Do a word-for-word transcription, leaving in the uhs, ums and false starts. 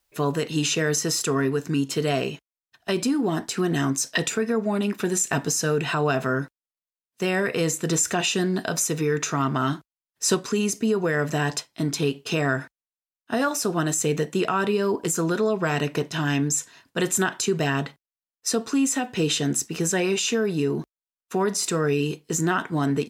grateful that he shares his story with me today. I do want to announce a trigger warning for this episode, however. There is the discussion of severe trauma, so please be aware of that and take care. I also want to say that the audio is a little erratic at times, but it's not too bad. So please have patience because I assure you, Ford's story is not one that